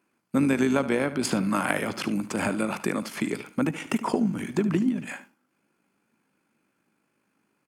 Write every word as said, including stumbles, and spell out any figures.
Den där lilla bebisen, nej, jag tror inte heller att det är något fel. Men det, det kommer ju, det blir ju det.